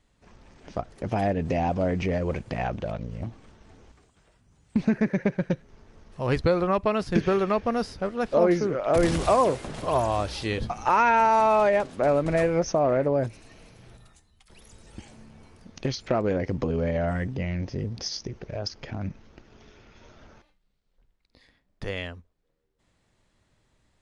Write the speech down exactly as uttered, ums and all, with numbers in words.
If I, if I had a dab, R J, I would have dabbed on you. Oh, he's building up on us. He's building up on us. How did I fall oh, through? He's, oh, he's, oh. Oh, shit. Oh, yep. I eliminated us all right away. There's probably like a blue A R, guaranteed. Stupid ass cunt. Damn.